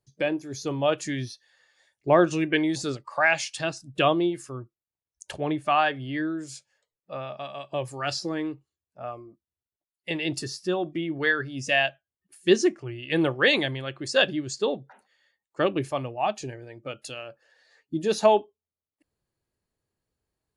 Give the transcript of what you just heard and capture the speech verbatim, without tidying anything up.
been through so much, who's largely been used as a crash test dummy for twenty-five years uh, of wrestling. Um, and, and to still be where he's at physically in the ring. I mean, like we said, he was still incredibly fun to watch and everything, but uh, you just hope